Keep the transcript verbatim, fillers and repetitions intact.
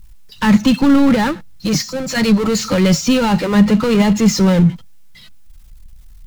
artikulu hura hizkuntzari buruzko lezioak emateko idatzi zuen.